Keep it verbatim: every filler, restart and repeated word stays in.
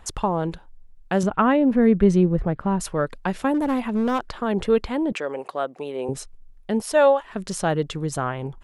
Pond. As I am very busy with my classwork, I find that I have not time to attend the German club meetings, and so have decided to resign.